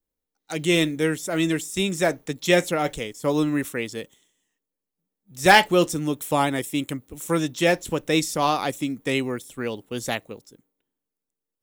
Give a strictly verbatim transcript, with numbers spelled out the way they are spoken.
again, there's, I mean, there's things that the Jets are, okay, so let me rephrase it. Zach Wilson looked fine, I think. For the Jets, what they saw, I think they were thrilled with Zach Wilson.